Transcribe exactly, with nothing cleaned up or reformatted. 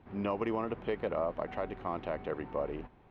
Nobody wanted to pick it up. I tried to contact everybody.